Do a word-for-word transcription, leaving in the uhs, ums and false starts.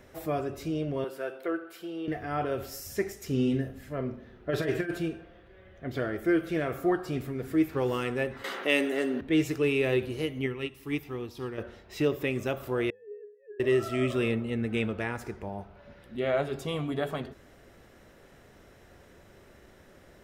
Uh, the team was uh, thirteen out of sixteen from, or sorry, thirteen. I'm sorry, thirteen out of fourteen from the free throw line. That and and basically uh, hitting your late free throws sort of sealed things up for you. It is usually in, in the game of basketball. Yeah, as a team, we definitely